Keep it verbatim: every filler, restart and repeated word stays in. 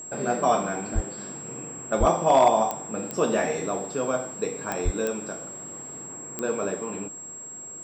ณตอนนั้นแต่ว่าพอเหมือนส่วนใหญ่เราเชื่อว่าเด็กไทยเริ่มจากเริ่มอะไรพวกนี้